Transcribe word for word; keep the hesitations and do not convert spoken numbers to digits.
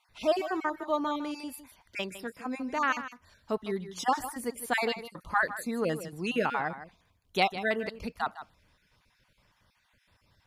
Hey, Remarkable Mommies! Thanks for coming back. Hope you're just as excited for part two as we are. Get ready to pick up